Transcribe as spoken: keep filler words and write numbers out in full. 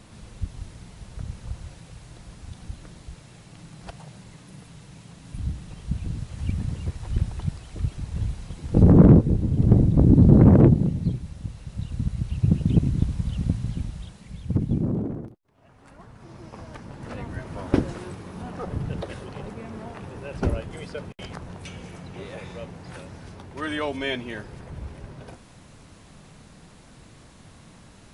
We're the old men here.